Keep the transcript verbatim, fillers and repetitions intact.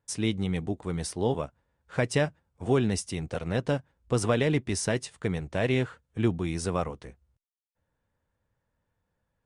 последними буквами слова, хотя вольности интернета позволяли писать в комментариях любые завороты.